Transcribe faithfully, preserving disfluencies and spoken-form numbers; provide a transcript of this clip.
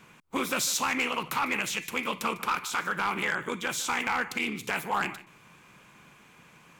Who's the slimy little communist, you twinkle-toed cocksucker down here who just signed our team's death warrant?